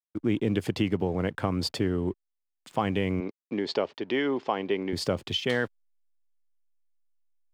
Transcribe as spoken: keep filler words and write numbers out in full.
indefatigable when it comes to finding new stuff to do, finding new stuff to share.